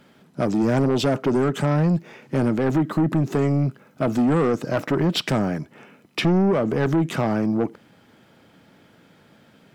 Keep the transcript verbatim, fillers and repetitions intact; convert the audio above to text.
of the animals after their kind, and of every creeping thing of the earth after its kind. Two of every kind will